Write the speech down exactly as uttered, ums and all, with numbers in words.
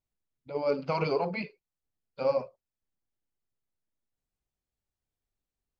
اللي هو الدوري الاوروبي. اه.